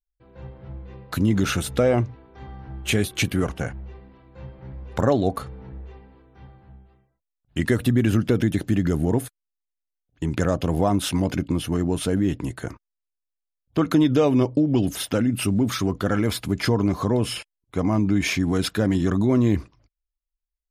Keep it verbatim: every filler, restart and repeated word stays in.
Книга шестая, часть четвертая. Пролог. «И как тебе результаты этих переговоров?» Император Ван смотрит на своего советника. Только недавно убыл в столицу бывшего королевства Черных Роз, командующий войсками Ергонии,